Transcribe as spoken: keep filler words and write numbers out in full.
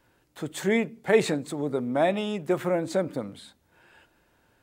to treat patients with many different symptoms.